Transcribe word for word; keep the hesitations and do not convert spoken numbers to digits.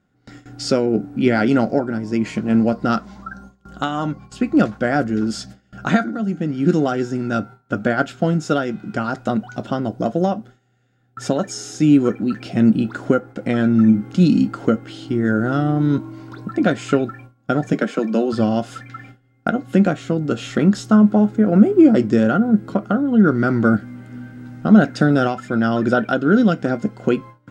So, yeah, you know, organization and whatnot. Um, speaking of badges, I haven't really been utilizing the, the badge points that I got on, upon the level up. So let's see what we can equip and de-equip here. Um, I think I showed... I don't think I showed those off. I don't think I showed the Shrink Stomp off yet. Well, maybe I did. I don't, I don't really remember. I'm going to turn that off for now, because I'd, I'd really like to have the Quake